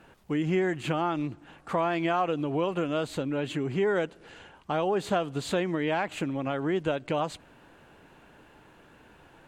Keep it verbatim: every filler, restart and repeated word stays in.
We hear John crying out in the wilderness, and as you hear it, I always have the same reaction when I read that gospel.